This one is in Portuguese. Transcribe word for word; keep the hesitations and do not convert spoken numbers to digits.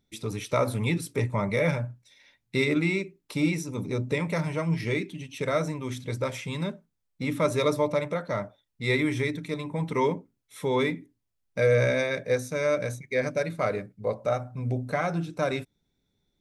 os Estados Unidos percam a guerra, ele quis, eu tenho que arranjar um jeito de tirar as indústrias da China e fazê-las voltarem para cá. E aí o jeito que ele encontrou foi é, essa, essa guerra tarifária, botar um bocado de tarifa